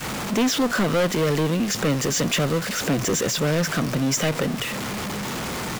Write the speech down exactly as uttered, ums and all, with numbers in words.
These will cover their living expenses and travel expenses as well as company stipend.